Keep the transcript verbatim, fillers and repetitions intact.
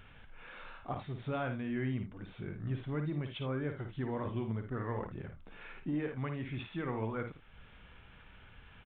а социальные ее импульсы, несводимы человека к его разумной природе, и манифестировал это